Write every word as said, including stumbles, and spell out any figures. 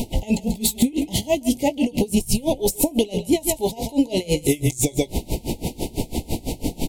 un groupuscule radical de l'opposition au sein de la diaspora congolaise. Exactement.